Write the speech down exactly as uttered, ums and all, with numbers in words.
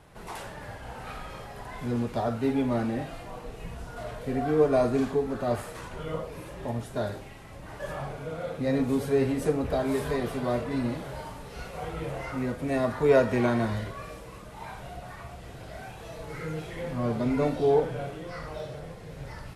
अगर मुतअद्दी भी माने फिर भी वो लाजिम को मुतास पहुँचता है, यानी दूसरे ही से मुताल्लिक़ है, ऐसी बात नहीं है। ये अपने आप को याद दिलाना है और बंदों को